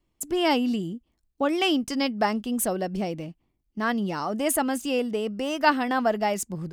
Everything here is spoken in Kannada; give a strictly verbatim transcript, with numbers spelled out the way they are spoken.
ಎಸ್.ಬಿ.ಐ.ಲಿ ಒಳ್ಳೆ ಇಂಟರ್ನೆಟ್ ಬ್ಯಾಂಕಿಂಗ್ ಸೌಲಭ್ಯ ಇದೆ. ನಾನ್ ಯಾವ್ದೇ ಸಮಸ್ಯೆ ಇಲ್ದೇ ಬೇಗ ಹಣ ವರ್ಗಾಯಿಸ್ಬಹುದು.